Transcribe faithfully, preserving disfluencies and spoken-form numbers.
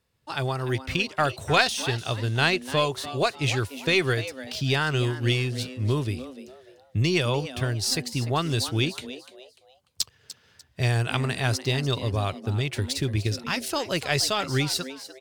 I want to repeat our question of the night, folks. What is your favorite Keanu Reeves movie? Neo turns sixty-one this week. And I'm going to ask Daniel about The Matrix, too, because I felt like I saw it recently.